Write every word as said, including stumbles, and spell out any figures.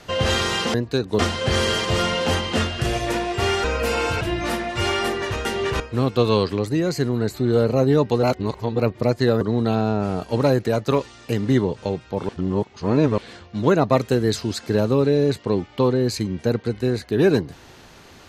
No todos los días en un estudio de radio podrás comprar prácticamente una obra de teatro en vivo, o por lo menos buena parte de sus creadores, productores, intérpretes que vienen